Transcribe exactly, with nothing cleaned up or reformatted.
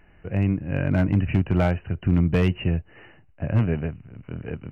een, uh, naar een interview te luisteren toen een beetje... Uh, we, we, we,